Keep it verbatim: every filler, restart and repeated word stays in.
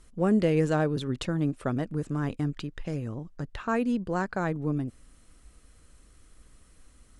One day as I was returning from it with my empty pail, a tidy, black-eyed woman